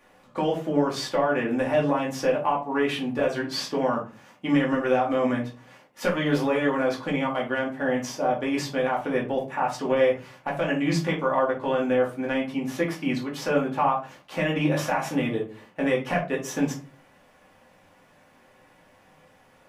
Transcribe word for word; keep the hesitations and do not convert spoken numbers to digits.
Gulf War started, and the headline said Operation Desert Storm. You may remember that moment. Several years later, when I was cleaning out my grandparents' uh, basement after they had both passed away, I found a newspaper article in there from the nineteen sixties, which said on the top, Kennedy assassinated, and they had kept it since